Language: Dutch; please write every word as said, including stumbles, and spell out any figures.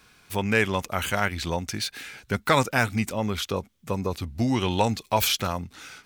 van Nederland agrarisch land is, dan kan het eigenlijk niet anders dat, dan dat de boeren land afstaan